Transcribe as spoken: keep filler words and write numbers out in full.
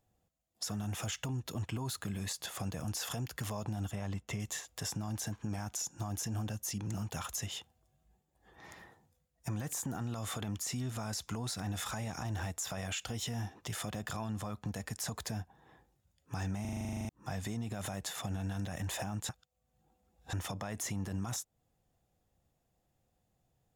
sondern verstummt und losgelöst von der uns fremd gewordenen Realität des neunzehnten März neunzehnhundertsiebenundachtzig. Im letzten Anlauf vor dem Ziel war es bloß eine freie Einheit zweier Striche, die vor der grauen Wolkendecke zuckte, mal mehr, mal weniger weit voneinander entfernt, an vorbeiziehenden Masten,